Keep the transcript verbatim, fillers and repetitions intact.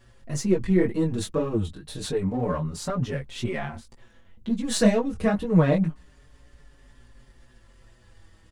As he appeared indisposed to say more on the subject, she asked, "Did you sail with Captain Wegg?"